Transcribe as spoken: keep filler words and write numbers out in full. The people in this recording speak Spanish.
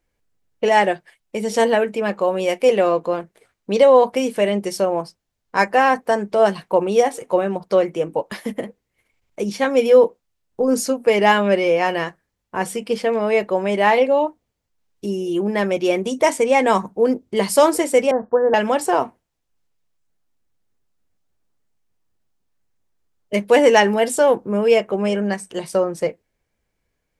Claro, esa ya es la última comida, qué loco. Mira vos, qué diferentes somos. Acá están todas las comidas, comemos todo el tiempo. Y ya me dio un súper hambre, Ana. Así que ya me voy a comer algo y una meriendita sería, no, un, las once sería después del almuerzo. Después del almuerzo me voy a comer unas las once.